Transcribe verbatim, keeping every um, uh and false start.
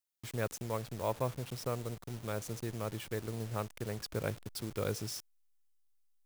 Schmerzen morgens beim Aufwachen schon sind, dann kommt meistens eben auch die Schwellung im Handgelenksbereich dazu. Da ist es